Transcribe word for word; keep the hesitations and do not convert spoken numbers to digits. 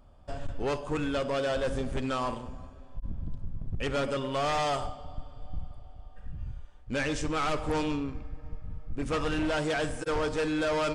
وكل ضلالة في النار. عباد الله، نعيش معكم بفضل الله عز وجل